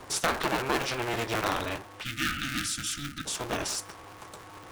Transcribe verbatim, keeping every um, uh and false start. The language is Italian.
Stacca dal margine meridionale, piegandolo verso sud-sud-est.